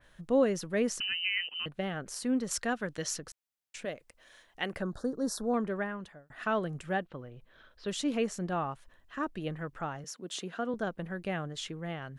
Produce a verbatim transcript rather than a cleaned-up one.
Boys raced Advance soon discovered this successful trick and completely swarmed around her, howling dreadfully, so she hastened off, happy in her prize, which she huddled up in her gown as she ran.